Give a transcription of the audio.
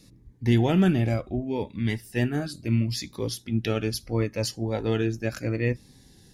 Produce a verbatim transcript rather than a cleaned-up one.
De igual manera hubo mecenas de músicos, pintores, poetas, jugadores de ajedrez.